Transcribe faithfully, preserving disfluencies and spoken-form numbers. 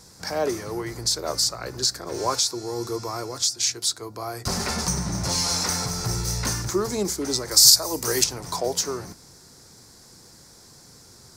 patio where you can sit outside and just kind of watch the world go by, watch the ships go by. Peruvian food is like a celebration of culture and